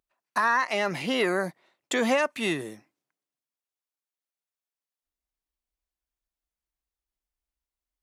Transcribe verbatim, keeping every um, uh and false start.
I am here to help you.